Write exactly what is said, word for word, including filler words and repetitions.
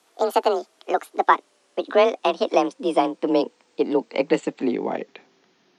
It certainly looks the part, with grille and headlamps designed to make it look aggressively wide.